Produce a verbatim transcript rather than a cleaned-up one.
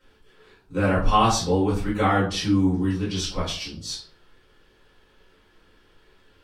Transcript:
that are possible with regard to religious questions.